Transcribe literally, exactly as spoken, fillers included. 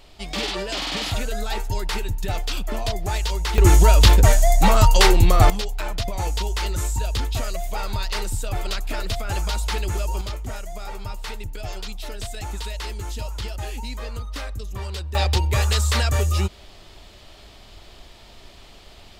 You get left, bitch, get a life or get a death. Ball right or get a rep. My oh my, whole eyeball go intercept. Trying to find my inner self, and I kinda find it by spinning well. But my pride of vibe and my Fendi belt, and we trendset, cause that image up, yep. Even them crackers wanna dabble, got that snapper juice.